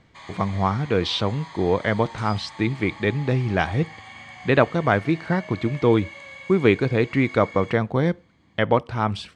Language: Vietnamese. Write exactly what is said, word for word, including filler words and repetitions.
Văn hóa đời sống của Epoch Times tiếng Việt đến đây là hết. Để đọc các bài viết khác của chúng tôi, quý vị có thể truy cập vào trang web epoch times